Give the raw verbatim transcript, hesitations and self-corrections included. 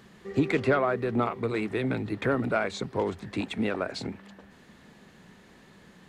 He could tell I did not believe him and determined, I suppose, to teach me a lesson.